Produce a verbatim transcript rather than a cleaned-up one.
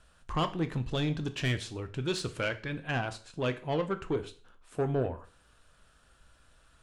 promptly complained to the Chancellor to this effect and asked, like Oliver Twist, for more.